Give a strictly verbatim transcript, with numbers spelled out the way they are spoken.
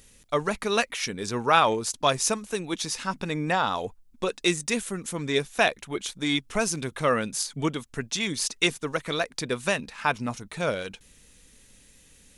A recollection is aroused by something which is happening now, but is different from the effect which the present occurrence would have produced if the recollected event had not occurred.